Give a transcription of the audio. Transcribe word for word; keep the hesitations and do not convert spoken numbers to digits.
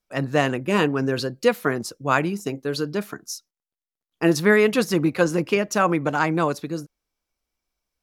And then again, when there's a difference, why do you think there's a difference? And it's very interesting because they can't tell me, but I know it's because